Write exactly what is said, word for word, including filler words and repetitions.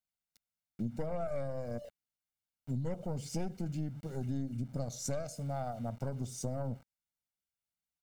Então, é, o meu conceito de, de, de processo na, na produção